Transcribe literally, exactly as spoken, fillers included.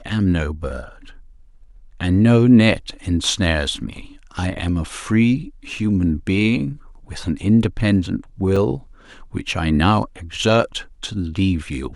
am no bird, and no net ensnares me. I am a free human being with an independent will, which I now exert to leave you.